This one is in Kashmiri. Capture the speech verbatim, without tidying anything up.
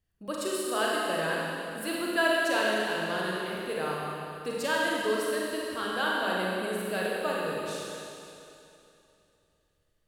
بہٕ چھُس وعدٕ کران زِ بہٕ کرٕ چانٮ۪ن ارمانن احترام تہٕ چانٮ۪ن دوستن تہٕ خاندان والٮ۪ن ہٕنٛز کرٕ پرورش۔